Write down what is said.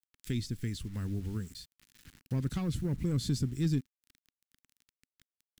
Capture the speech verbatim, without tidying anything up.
face to face with my Wolverines. While the college football playoff system isn't